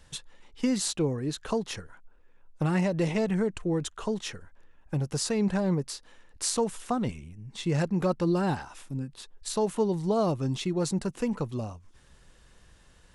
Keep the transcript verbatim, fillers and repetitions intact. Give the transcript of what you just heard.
His story is culture, and I had to head her towards culture, and at the same time it's, it's so funny, and she hadn't got the laugh, and it's so full of love, and she wasn't to think of love.